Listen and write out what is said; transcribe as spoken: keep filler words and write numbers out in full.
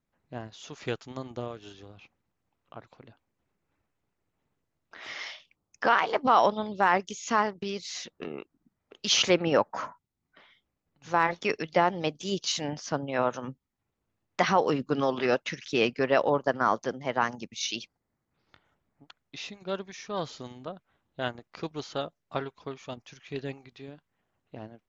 Yani su fiyatından daha ucuz diyorlar alkole. Galiba onun vergisel bir e, işlemi yok. Vergi ödenmediği için sanıyorum daha uygun oluyor Türkiye'ye göre oradan aldığın herhangi bir şey. İşin garibi şu aslında. Yani Kıbrıs'a alkol şu an Türkiye'den gidiyor. Yani